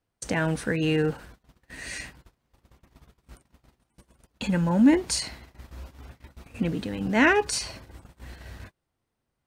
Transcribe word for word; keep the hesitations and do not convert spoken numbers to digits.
down for you in a moment. You're going to be doing that.